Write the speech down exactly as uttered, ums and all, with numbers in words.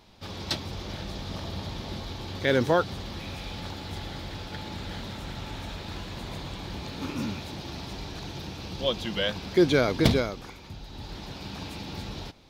Okay, then park. Wasn't too bad. Good job, good job.